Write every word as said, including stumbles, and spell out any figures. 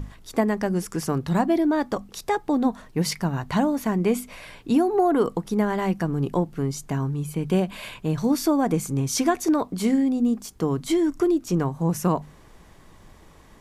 北中城村トラベルマート北ポの吉川太郎さんです。イオンモール沖縄ライカムにオープンしたお店で、えー、放送はですねしがつのじゅうににちとじゅうくにちの放送。